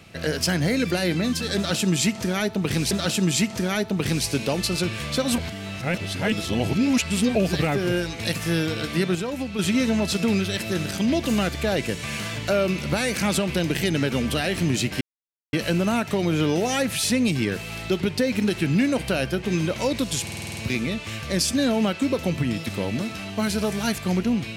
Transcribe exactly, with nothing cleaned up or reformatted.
Het zijn hele blije mensen. En als je muziek draait, dan beginnen ze, en als je muziek draait, dan beginnen ze te dansen. En zo. Zelfs op... Hij, hij, dat is nog moest, dat is nog ongebruikelijk. Echt, uh, echt, uh, die hebben zoveel plezier in wat ze doen. Dus echt een genot om naar te kijken. Um, wij gaan zo meteen beginnen met onze eigen muziek. En daarna komen ze live zingen hier. Dat betekent dat je nu nog tijd hebt om in de auto te springen en snel naar Cuba Compagnie te komen, waar ze dat live komen doen.